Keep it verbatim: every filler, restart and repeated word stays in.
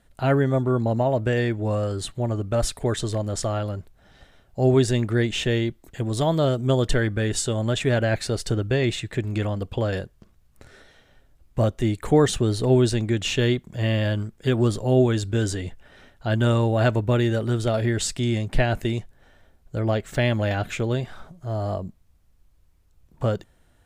I remember Maumala Bay was one of the best courses on this island. Always in great shape. It was on the military base, so unless you had access to the base, you couldn't get on to play it. But the course was always in good shape, and it was always busy. I know I have a buddy that lives out here, Ski and Kathy. They're like family, actually. Uh, but